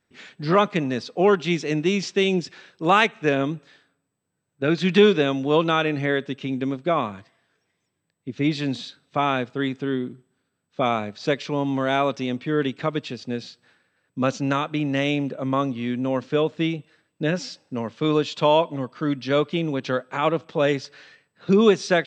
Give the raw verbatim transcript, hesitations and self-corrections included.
drunkenness, orgies, and these things like them, those who do them will not inherit the kingdom of God. Ephesians five, three through five. Sexual immorality, impurity, covetousness must not be named among you, nor filthiness, nor foolish talk, nor crude joking, which are out of place. Who is sexual?